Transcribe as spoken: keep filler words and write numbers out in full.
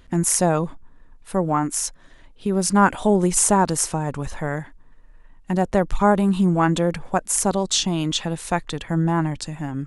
and so, for once, he was not wholly satisfied with her, and at their parting he wondered what subtle change had affected her manner to him.